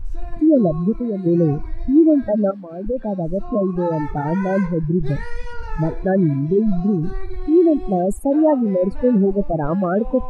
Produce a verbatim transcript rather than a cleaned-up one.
ಈ ಲಭ್ಯತೆಯ ಮೇಲೆ ಈವೆಂಟನ್ನು ಮಾಡಬೇಕಾದ ಅಗತ್ಯ ಇದೆ ಅಂತ ನಾನು ಹೆದರಿದ್ದೆ. ಮತ್ತು ನಾನು ಹಿಂದೆ ಇದ್ದರೂ ಈವೆಂಟ್ನ ಸರಿಯಾಗಿ ನಡೆಸ್ಕೊಂಡು ಹೋಗೋ ಥರ ಮಾಡ್ಕೊ